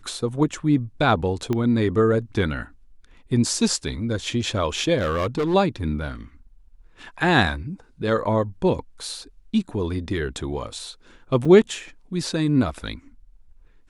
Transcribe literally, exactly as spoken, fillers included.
of which we babble to a neighbor at dinner, insisting that she shall share our delight in them. And there are books, equally dear to us, of which we say nothing.